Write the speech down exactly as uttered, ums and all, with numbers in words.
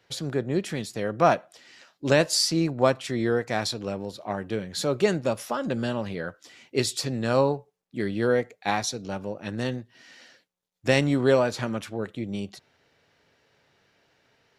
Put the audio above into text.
some good nutrients there, but let's see what your uric acid levels are doing. So again, the fundamental here is to know your uric acid level, and then, then you realize how much work you need to